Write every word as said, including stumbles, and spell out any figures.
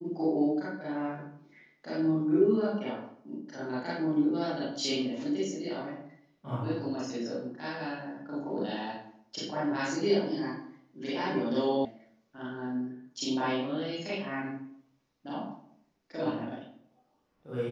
cụ, các, a, các ngôn ngữ, a, kiểu, thường là các ngôn ngữ, a, lập trình để phân tích dữ liệu ấy. Cuối Ờ. cùng là sử dụng các, a, công cụ để trực quan hóa dữ liệu như là vẽ biểu đồ, ờ, trình bày với khách hàng. Đó, cơ bản là vậy. Rồi